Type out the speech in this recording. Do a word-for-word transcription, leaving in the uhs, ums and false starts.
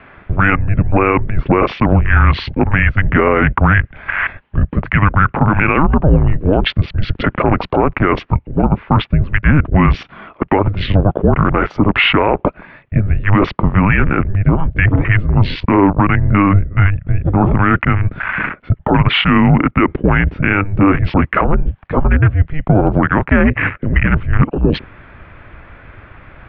ran Medium Lab these last several years. Amazing guy, great. We put together a great program. And I remember when we launched this Music Tectonics podcast, one of the first things we did was I bought a digital recorder and I set up shop in the U S Pavilion at Medium. David Hazen was uh, running uh, the, the North American part of the show at that point, and uh, he's like, come and, come and interview people. I was like, okay. And we interviewed almost